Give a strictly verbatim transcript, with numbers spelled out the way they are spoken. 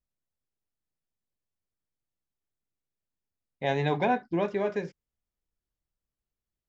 يعني لو جالك دلوقتي وقت